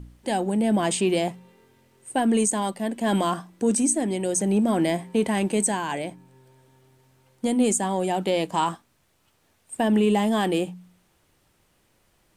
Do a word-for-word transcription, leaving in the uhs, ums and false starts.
That winner machine. Family sound can't come up, Bujis and Minos and Imone, Nitain Kezare. Yan is our out there car. Family lying on it.